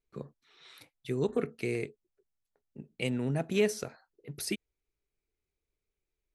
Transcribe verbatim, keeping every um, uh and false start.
Llegó porque en una pieza, sí,